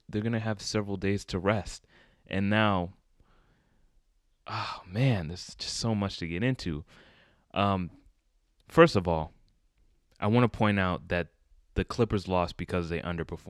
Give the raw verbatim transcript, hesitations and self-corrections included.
they're going to have several days to rest. And now, oh man, there's just so much to get into. Um, first of all, I want to point out that the Clippers lost because they underperformed.